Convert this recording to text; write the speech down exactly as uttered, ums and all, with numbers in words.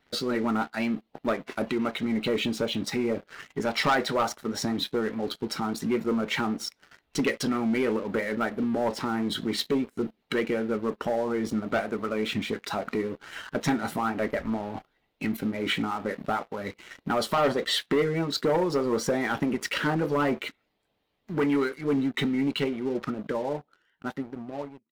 personally, when I aim, like I do my communication sessions here, is I try to ask for the same spirit multiple times to give them a chance to get to know me a little bit. Like the more times we speak, the bigger the rapport is and the better the relationship type deal. I tend to find I get more information out of it that way. Now, as far as experience goes, as I was saying, I think it's kind of like when you when you communicate, you open a door, and I think the more you